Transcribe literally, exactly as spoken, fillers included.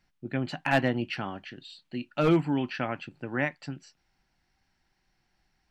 we're going to add any charges. The overall charge of the reactant